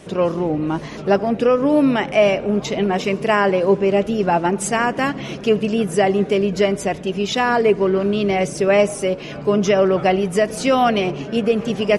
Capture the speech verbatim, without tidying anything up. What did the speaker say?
Control Room. La Control Room è un, una centrale operativa avanzata che utilizza l'intelligenza artificiale, colonnine S O S con geolocalizzazione, identificazione